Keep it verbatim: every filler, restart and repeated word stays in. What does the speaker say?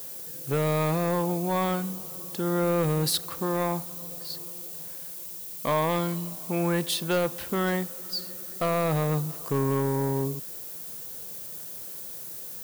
The wondrous cross on which the Prince of Glory